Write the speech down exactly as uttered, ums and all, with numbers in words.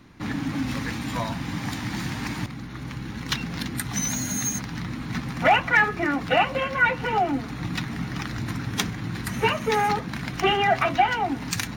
Welcome to vending machine. Thank you. See you again.